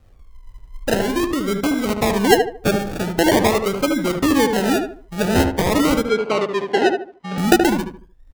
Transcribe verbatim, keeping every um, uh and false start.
Private వడ్డీ వ్యాపారులు తమ సొంత లాభాల కోసం వడ్డీ రేట్లను ఎలా తారుమారు చేస్తారో చూస్తే నమ్మకండి.